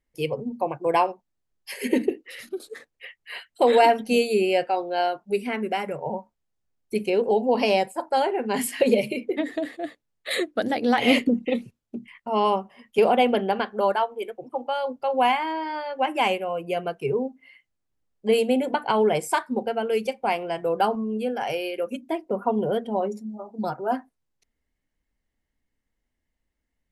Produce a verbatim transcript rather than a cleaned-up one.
chị vẫn còn mặc đồ đông. Hôm qua hôm kia gì còn uh, mười hai mười ba độ. Chị kiểu ủa mùa hè sắp tới rồi mà sao vậy? Vẫn lạnh lạnh. Ờ, kiểu ở đây mình đã mặc đồ đông thì nó cũng không có có quá quá dày rồi, giờ mà kiểu đi mấy nước Bắc Âu lại xách một cái vali chắc toàn là đồ đông với lại đồ high tech đồ không nữa, thôi mệt quá.